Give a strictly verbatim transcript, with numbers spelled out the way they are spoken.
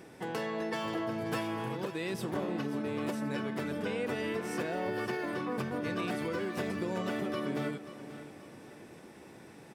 Oh, this road is never gonna pave itself. In these words, I'm gonna put food